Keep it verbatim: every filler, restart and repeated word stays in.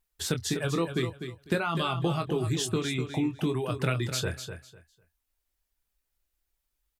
v srdci Evropy, která má bohatou historii, kulturu a tradice.